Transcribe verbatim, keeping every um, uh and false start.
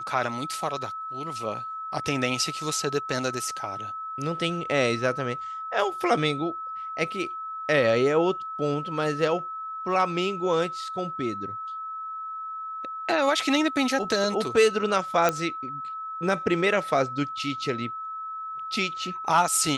cara muito fora da curva, a tendência é que você dependa desse cara. Não tem. É, exatamente. É o Flamengo. É que. É, aí é outro ponto, mas é o Flamengo antes com o Pedro. É, eu acho que nem dependia O, tanto. o Pedro na fase. Na primeira fase do Tite ali. Tite. Ah, sim.